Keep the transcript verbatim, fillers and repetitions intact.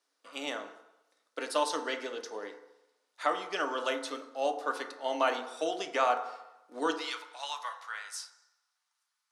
am, but it's also regulatory. How are you going to relate to an all-perfect, almighty, holy God worthy of all of our praise?